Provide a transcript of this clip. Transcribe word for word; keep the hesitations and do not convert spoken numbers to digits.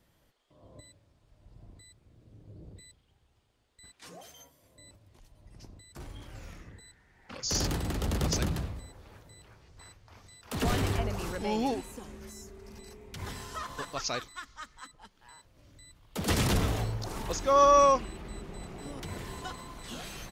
Plus, plus it. One enemy remaining. Oh, left side. Let's go!